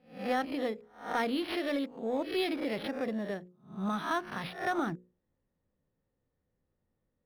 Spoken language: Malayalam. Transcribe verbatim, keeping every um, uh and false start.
വിദ്യാർത്ഥികൾ പരീക്ഷകളിൽ കോപ്പിയടിച്ച് രക്ഷപ്പെടുന്നത് മഹാകഷ്ടമാണ്.